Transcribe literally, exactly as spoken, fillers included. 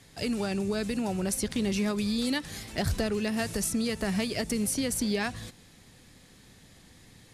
ونواب ومنسقين جهويين اختاروا لها تسمية هيئة سياسية